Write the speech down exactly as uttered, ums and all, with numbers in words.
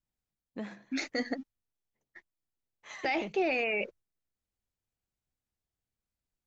Sabes que